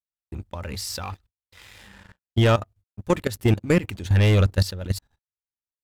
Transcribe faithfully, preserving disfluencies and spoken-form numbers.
parissa. Ja podcastin merkityshän ei ole tässä välissä